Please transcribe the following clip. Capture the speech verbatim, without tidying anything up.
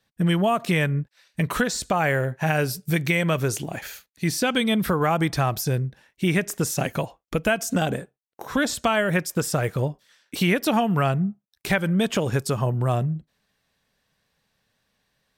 And we walk in, and Chris Spire has the game of his life. He's subbing in for Robbie Thompson. He hits the cycle, but that's not it. Chris Spire hits the cycle. He hits a home run. Kevin Mitchell hits a home run.